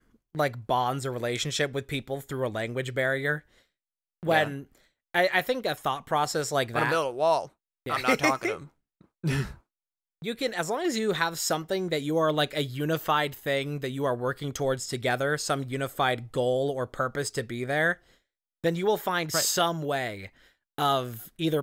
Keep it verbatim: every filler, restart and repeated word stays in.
like bonds a relationship with people through a language barrier. When yeah. I, I think a thought process like that. I'm gonna build a wall. Yeah. I'm not talking to him. You can, as long as you have something that you are like a unified thing that you are working towards together, some unified goal or purpose to be there, then you will find right. some way of either